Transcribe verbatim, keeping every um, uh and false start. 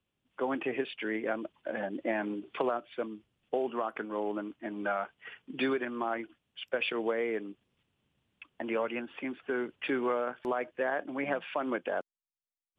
go into history um, and, and pull out some old rock and roll and, and uh, do it in my special way, and and the audience seems to to uh, like that, and we have fun with that.